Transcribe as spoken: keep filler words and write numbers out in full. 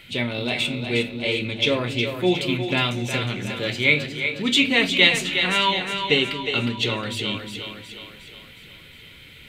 general election with a majority of fourteen thousand seven hundred thirty-eight. Would you care to guess how big a majority